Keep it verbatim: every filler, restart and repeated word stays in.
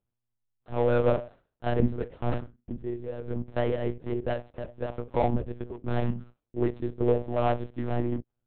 However, adding to the current enthusiasm, K A P that kept that to form a difficult name, which is the world's largest uranium